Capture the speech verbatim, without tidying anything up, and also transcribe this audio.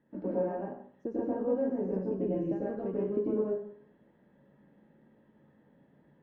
temporada se salvó del descenso finalizando en penúltimo